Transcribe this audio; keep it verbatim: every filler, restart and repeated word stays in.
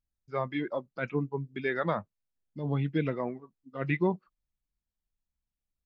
जहाँ भी अब पेट्रोल पंप मिलेगा ना, मैं वहीं पे लगाऊंगा गाड़ी को।